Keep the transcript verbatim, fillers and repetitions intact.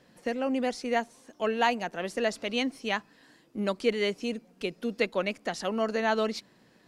Hacer la universidad online a través de la experiencia no quiere decir que tú te conectas a un ordenador y